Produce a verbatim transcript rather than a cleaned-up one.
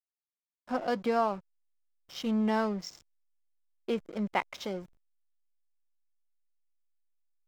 Her odor, she knows, is infectious.